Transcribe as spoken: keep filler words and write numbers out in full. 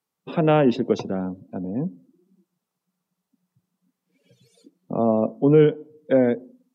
하나이실 것이다. 아멘. 어, 오늘 에,